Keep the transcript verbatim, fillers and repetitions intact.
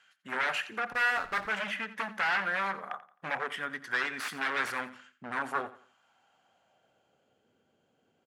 E eu acho que dá para dá pra gente tentar, né, uma rotina de treino, se uma lesão não voltar